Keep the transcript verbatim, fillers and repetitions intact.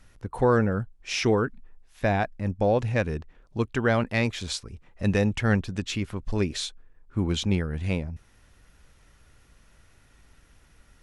The coroner, short, fat, and bald-headed, looked around anxiously and then turned to the chief of police, who was near at hand.